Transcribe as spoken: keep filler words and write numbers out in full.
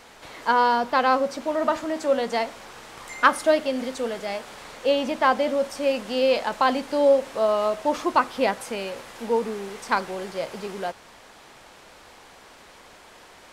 তারা হচ্ছে পুনর্বাসনে চলে যায়, আশ্রয় কেন্দ্রে চলে যায়। এই যে তাদের হচ্ছে গিয়ে পালিত পশু পাখি আছে, গরু ছাগল যেগুলো